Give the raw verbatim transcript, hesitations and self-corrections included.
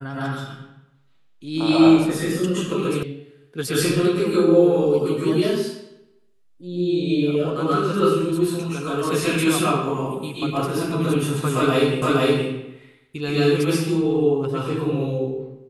naranja. Y ah, se escuchó que, pero se supone que hubo lluvias y cuando antes los lluvias mucho calor, se río se evaporó y cuando se esa contaminación fue al aire, fue al aire. Y la lluvia estuvo hace como